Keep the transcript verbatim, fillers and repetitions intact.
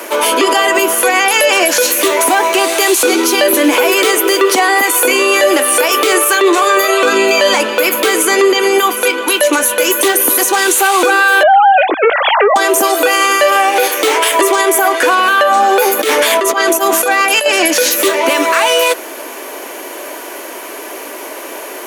You gotta be fresh. Forget them snitches and haters, the jealousy and the fakers. I'm rolling money like papers and them no fit reach my status. That's why I'm so raw. That's why I'm so bad. That's why I'm so cold. That's why I'm so fresh. Them I